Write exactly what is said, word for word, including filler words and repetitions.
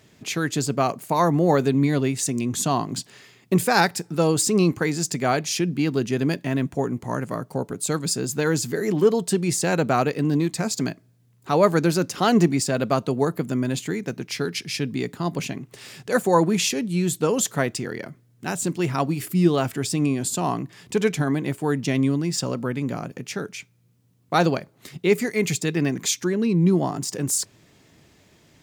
Church is about far more than merely singing songs. In fact, though singing praises to God should be a legitimate and important part of our corporate services, there is very little to be said about it in the New Testament. However, there's a ton to be said about the work of the ministry that the church should be accomplishing. Therefore, we should use those criteria, not simply how we feel after singing a song, to determine if we're genuinely celebrating God at church. By the way, if you're interested in an extremely nuanced and